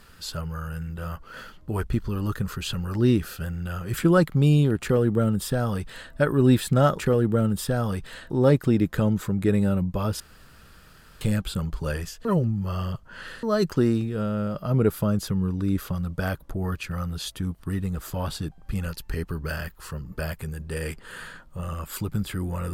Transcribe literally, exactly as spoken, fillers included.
summer, and uh, boy, people are looking for some relief. And uh, if you're like me or Charlie Brown and Sally, that relief's not Charlie Brown and Sally, likely to come from getting on a bus, camp someplace. Um, uh, likely, uh, I'm going to find some relief on the back porch or on the stoop, reading a Fawcett Peanuts paperback from back in the day, uh, flipping through one of